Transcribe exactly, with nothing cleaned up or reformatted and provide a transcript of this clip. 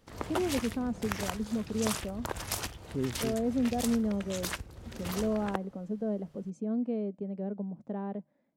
Creo que se llama surrealismo criollo. Sí, sí. Pero es un término que, que engloba el concepto de la exposición, que tiene que ver con mostrar